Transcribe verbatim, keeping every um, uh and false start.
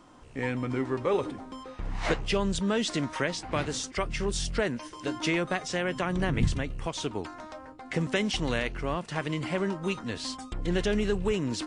in manoeuvrability. But John's most impressed by the structural strength that Geobat's aerodynamics make possible. Conventional aircraft have an inherent weakness in that only the wings